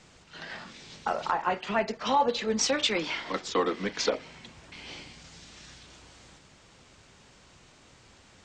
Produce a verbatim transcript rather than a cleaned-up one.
I, I tried to call, but you were in surgery. What sort of mix-up?